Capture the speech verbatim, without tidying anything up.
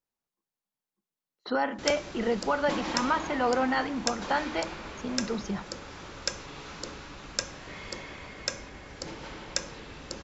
Suerte y recuerda que jamás se logró nada importante sin entusiasmo.